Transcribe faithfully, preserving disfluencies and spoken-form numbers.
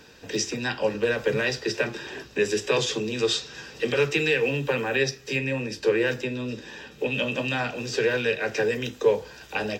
Cristina Olvera Peláez, que está desde Estados Unidos. En verdad tiene un palmarés, tiene un historial, tiene un, un, una, un historial académico anacrónico.